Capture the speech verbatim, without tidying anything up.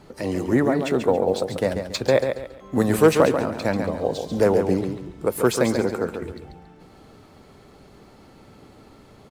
and you rewrite your goals again today. When you first write down ten goals, they will be the first things that occur to you.